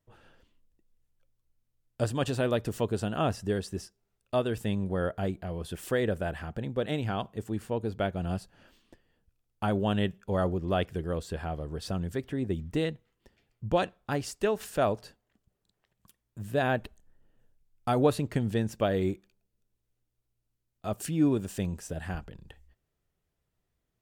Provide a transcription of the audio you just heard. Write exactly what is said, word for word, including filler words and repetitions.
as much as I like to focus on us, there's this other thing where I, I was afraid of that happening. But anyhow, if we focus back on us, I wanted, or I would like the girls to have a resounding victory. They did. But I still felt that I wasn't convinced by a few of the things that happened.